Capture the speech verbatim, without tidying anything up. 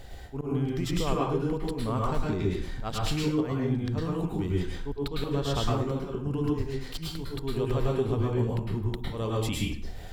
কোনো নির্দিষ্ট আবেদনপত্র না থাকলে রাষ্ট্রীয় আইন নির্ধারণ করবে তথ্য জানার স্বাধীনতার অনুরোধে কি তথ্য যথাযথভাবে অন্তর্ভুক্ত করা উচিত।